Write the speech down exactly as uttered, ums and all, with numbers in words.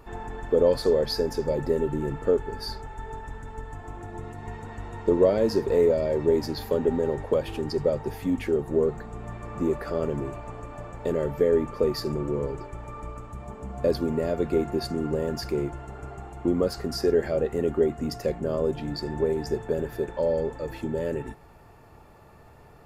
but also our sense of identity and purpose. The rise of A I raises fundamental questions about the future of work, the economy, and our very place in the world. As we navigate this new landscape, we must consider how to integrate these technologies in ways that benefit all of humanity.